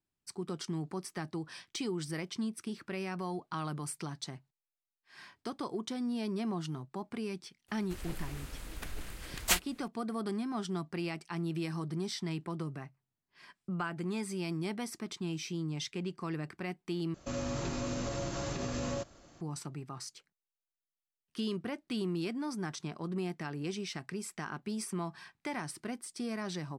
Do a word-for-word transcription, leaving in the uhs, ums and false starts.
skutočnú podstatu, či už z rečníckych prejavov alebo z tlače. Toto učenie nemožno poprieť ani utajiť. Takýto podvod nemožno prijať ani v jeho dnešnej podobe. Ba dnes je nebezpečnejší než kedykoľvek predtým pôsobivosť. Kým predtým jednoznačne odmietal Ježiša Krista a písmo, teraz predstiera, že ho